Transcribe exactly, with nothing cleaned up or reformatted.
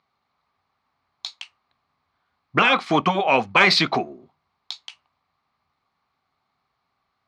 Black photo of bicycle.